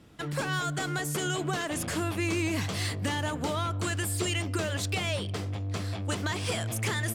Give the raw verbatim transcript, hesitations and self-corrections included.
I'm proud that my silhouette is curvy, that I walk with a sweet and girlish gait, with my hips kinda